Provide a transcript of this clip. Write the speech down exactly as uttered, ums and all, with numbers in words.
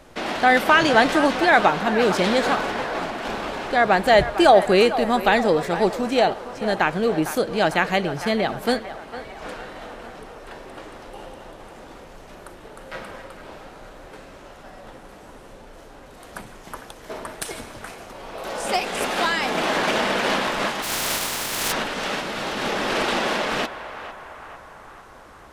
但是发力完之后，第二板他没有衔接上，第二板在调回对方反手的时候出界了。现在打成六比四，李晓霞还领先两分。